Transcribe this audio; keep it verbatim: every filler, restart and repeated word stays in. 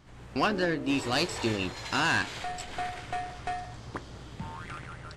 What are these lights doing? Ah!